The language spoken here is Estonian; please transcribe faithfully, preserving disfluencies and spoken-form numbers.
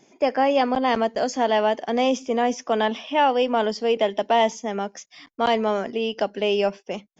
Priit ja Kaia mõlemad osalevad on Eesti naiskonnal hea võimalus võidelda pääsemaks maailmaliiga play-offi.